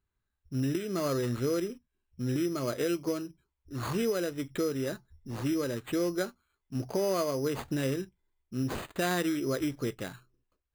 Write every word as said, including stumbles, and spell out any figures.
mlima wa Rwenzori, mlima wa Elgon, ziwa la Victoria, ziwa la Kyoga, mkoa wa West Nile, mstari wa Ikweta.